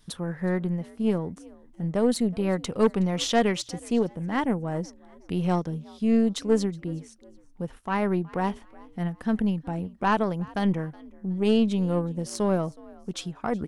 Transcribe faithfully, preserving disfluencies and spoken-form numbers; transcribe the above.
were heard in the fields, and those who dared to open their shutters to see what the matter was beheld a huge lizard beast with fiery breath and accompanied by rattling thunder raging over the soil, which he hardly